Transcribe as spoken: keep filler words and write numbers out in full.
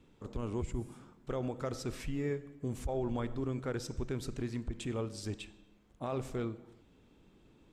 cartonaș roșu, vreau măcar să fie un faul mai dur în care să putem să trezim pe ceilalți zece. Altfel,